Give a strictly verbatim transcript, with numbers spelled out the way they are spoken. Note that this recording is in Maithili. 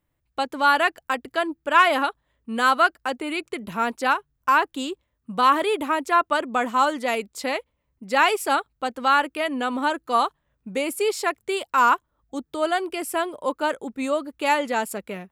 पतवारक अँटकन प्रायः नावक अतिरिक्त ढाँचा आकि बाहरी ढाँचा पर बढ़ाओल जाइत छै जाहिसँ पतवारकेँ नमहर कऽ बेसी शक्ति आ उत्तोलन के सङ्ग ओकर उपयोग कयल जा सकय।